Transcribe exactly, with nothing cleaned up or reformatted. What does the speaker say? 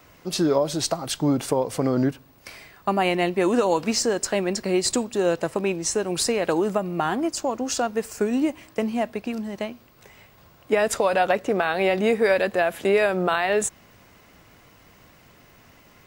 Samtidig også startskuddet for, for noget nyt. Og Marianne Almbjerg, udover at vi sidder tre mennesker her i studiet, og der formentlig sidder nogle seere derude, hvor mange tror du så vil følge den her begivenhed i dag? Jeg tror, der er rigtig mange. Jeg har lige hørt, at der er flere miles